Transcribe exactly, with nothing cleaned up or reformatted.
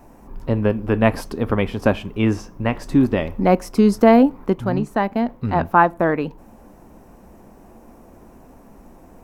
And the the next information session is next Tuesday. Next Tuesday, the twenty-second, mm-hmm. at five thirty.